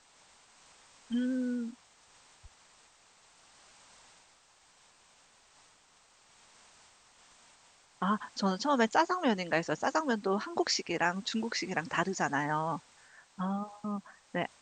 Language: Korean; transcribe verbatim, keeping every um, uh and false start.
음. 아 저는 처음에 짜장면인가 해서 짜장면도 한국식이랑 중국식이랑 다르잖아요. 아 네.